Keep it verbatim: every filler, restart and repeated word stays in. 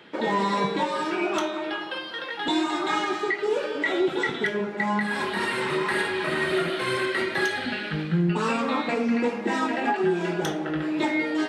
Hãy subscribe cho kênh Ghiền Mì Gõ để không bỏ lỡ